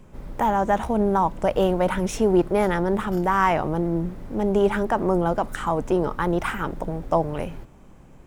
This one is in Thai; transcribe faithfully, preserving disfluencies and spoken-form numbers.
แต่เราจะทนหลอกตัวเองไปทั้งชีวิตเนี่ยนะมันทำได้เหรอมันมันดีทั้งกับมึงแล้วกับเขาจริงเหรออันนี้ถามตรงๆเลย